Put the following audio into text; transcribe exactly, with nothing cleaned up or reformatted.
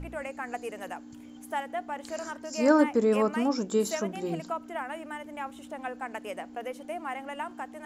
കണ്ടെത്തിയിരുന്നത്. സ്ഥലത്ത് പരിശോധന നടത്തുകയായിരുന്ന ഹെലികോപ്റ്ററാണ് വിമാനത്തിന്റെ അവശിഷ്ടങ്ങൾ കണ്ടെത്തിയത്. പ്രദേശത്തെ മരങ്ങളെല്ലാം കത്തി